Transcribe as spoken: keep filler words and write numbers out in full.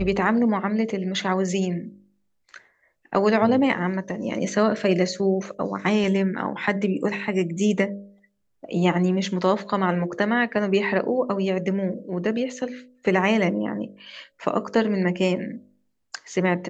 بيتعاملوا معاملة المشعوذين أو مم. العلماء عامة، يعني سواء فيلسوف أو عالم أو حد بيقول حاجة جديدة يعني مش متوافقة مع المجتمع كانوا بيحرقوه أو يعدموه، وده بيحصل في العالم يعني في أكتر من مكان. سمعت